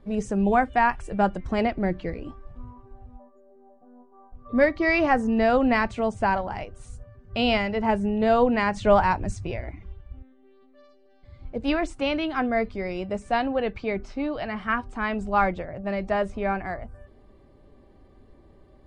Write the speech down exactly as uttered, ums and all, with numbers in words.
give you some more facts about the planet Mercury. Mercury has no natural satellites, and it has no natural atmosphere. If you were standing on Mercury, the sun would appear two and a half times larger than it does here on Earth.